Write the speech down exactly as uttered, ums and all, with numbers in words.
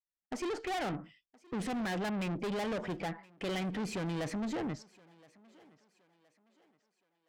Así los crearon. Usan más la mente y la lógica que la intuición y las emociones.